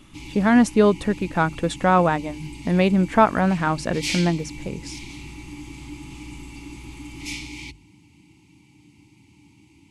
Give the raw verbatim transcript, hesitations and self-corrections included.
She harnessed the old turkey cock to a straw wagon and made him trot round the house at a tremendous pace.